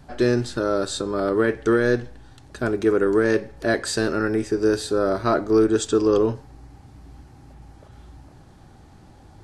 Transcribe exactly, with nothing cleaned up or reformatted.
in uh, some uh, red thread, kind of give it a red accent underneath of this uh, hot glue just a little.